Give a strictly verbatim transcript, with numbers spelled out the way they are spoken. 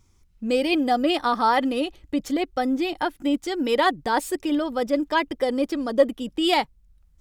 मेरे नमें आहार ने पिछले पंजें हफ्तें च मेरा दस किलो वजन घट्ट करने च मदद कीती ऐ।